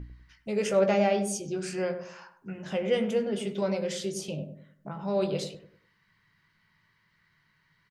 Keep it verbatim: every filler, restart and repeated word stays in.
那个时候大家一起就是，嗯，很认真地去做那个事情，然后也是